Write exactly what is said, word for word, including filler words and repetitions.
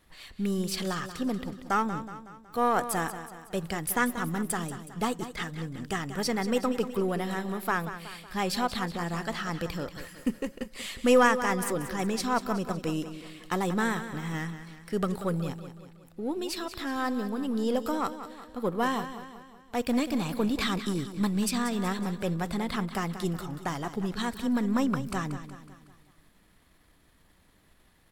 มีฉลากที่มันถูกต้องก็จะเป็นการสร้างความมั่นใจได้อีกทางหนึ่งเหมือนกันเพราะฉะนั้นไม่ต้องไปกลัวนะคะคุณผู้ฟังใครชอบทานปลาร้าก็ทานไปเถอะ ไม่ว่ากันส่วนใครไม่ชอบก็ไม่ต้องไปอะไรมากนะคะคือบางคนเนี่ยอู้ไม่ชอบทานอย่างนั้นอย่างนี้แล้วก็ปรากฏว่าไปกันแน่กันแหนคนที่ทานอีกมันไม่ใช่นะมันเป็นวัฒนธรรมการกินของแต่ละภูมิภาคที่มันไม่เหมือนกัน